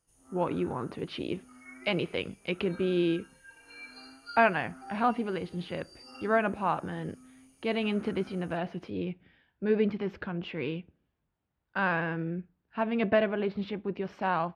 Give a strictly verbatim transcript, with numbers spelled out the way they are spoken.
what you want to achieve. Anything. It could be, I don't know, a healthy relationship, your own apartment, getting into this university, moving to this country, um, having a better relationship with yourself,